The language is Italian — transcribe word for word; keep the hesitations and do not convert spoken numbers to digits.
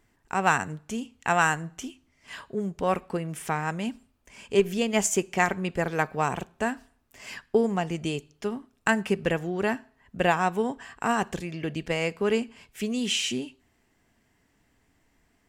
Avanti, avanti, un porco infame, e viene a seccarmi per la quarta. Oh maledetto, anche bravura, bravo, ah trillo di pecore, finisci?